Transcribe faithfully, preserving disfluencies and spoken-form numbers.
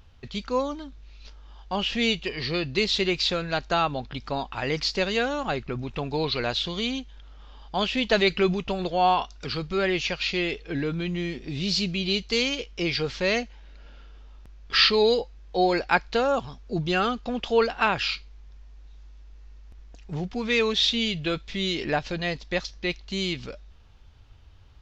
cette icône. Ensuite, je désélectionne la table en cliquant à l'extérieur avec le bouton gauche de la souris. Ensuite, avec le bouton droit, je peux aller chercher le menu visibilité et je fais Show All Actors ou bien contrôle H. Vous pouvez aussi, depuis la fenêtre perspective,